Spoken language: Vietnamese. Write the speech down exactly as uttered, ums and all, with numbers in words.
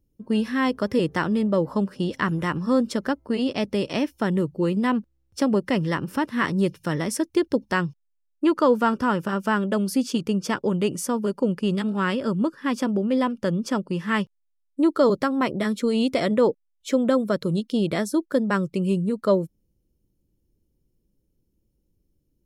Quý hai có thể tạo nên bầu không khí ảm đạm hơn cho các quỹ E T F vào nửa cuối năm, trong bối cảnh lạm phát hạ nhiệt và lãi suất tiếp tục tăng. Nhu cầu vàng thỏi và vàng đồng duy trì tình trạng ổn định so với cùng kỳ năm ngoái ở mức hai trăm bốn mươi lăm tấn trong quý hai. Nhu cầu tăng mạnh đáng chú ý tại Ấn Độ, Trung Đông và Thổ Nhĩ Kỳ đã giúp cân bằng tình hình nhu cầu.